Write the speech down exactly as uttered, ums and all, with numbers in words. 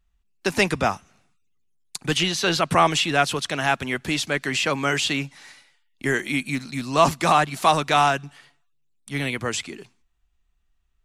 to think about. But Jesus says, I promise you that's what's going to happen. You're a peacemaker, you show mercy, you're, you, you, you love God, you follow God, you're going to get persecuted.